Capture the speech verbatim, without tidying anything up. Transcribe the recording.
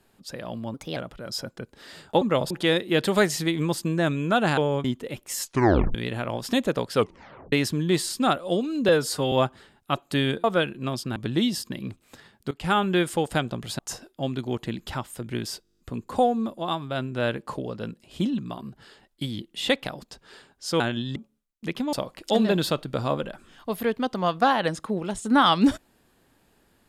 säga, och montera på det sättet. Och bra. Och jag tror faktiskt vi måste nämna det här lite extra i det här avsnittet också. Det är som lyssnar, om det är så att du behöver någon sån här belysning, då kan du få femton procent om du går till kaffebrus punkt com och använder koden Hillman i checkout. Så det kan vara en sak, om det är nu så att du behöver det. Och förutom att de har världens coolaste namn